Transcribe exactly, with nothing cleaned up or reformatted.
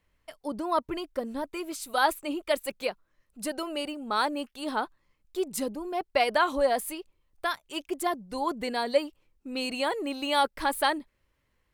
ਮੈਂ ਉਦੋਂ ਆਪਣੇ ਕੰਨਾਂ 'ਤੇ ਵਿਸ਼ਵਾਸ ਨਹੀਂ ਕਰ ਸਕਿਆ ਜਦੋਂ ਮੇਰੀ ਮਾਂ ਨੇ ਕਿਹਾ ਕੀ ਜਦੋਂ ਮੈਂ ਪੈਦਾ ਹੋਇਆ ਸੀ ਤਾਂ ਇੱਕ ਜਾਂ ਦੋ ਦਿਨਾਂ ਲਈ ਮੇਰੀਆਂ ਨੀਲੀਆਂ ਅੱਖਾਂ ਸਨ।